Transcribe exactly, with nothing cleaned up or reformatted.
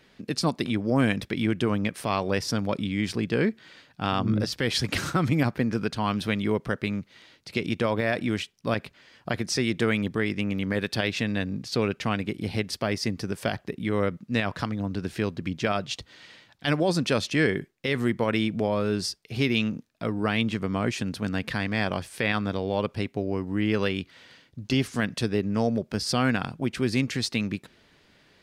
It's not that you weren't, but you were doing it far less than what you usually do, um, mm. especially coming up into the times when you were prepping to get your dog out. You were like, I could see you doing your breathing and your meditation and sort of trying to get your headspace into the fact that you're now coming onto the field to be judged. And it wasn't just you. Everybody was hitting a range of emotions when they came out. I found that a lot of people were really different to their normal persona, which was interesting because